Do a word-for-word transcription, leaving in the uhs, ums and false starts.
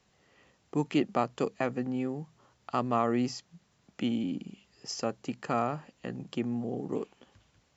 Bukit Batok Avenue Amaris By Santika and Ghim Moh Road